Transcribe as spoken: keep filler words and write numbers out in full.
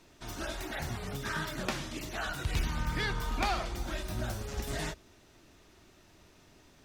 Hit blood.